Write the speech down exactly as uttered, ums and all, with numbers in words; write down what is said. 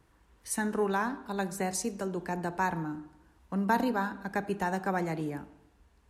S'enrolà a l'exèrcit del ducat de Parma, on va arribar a capità de cavalleria.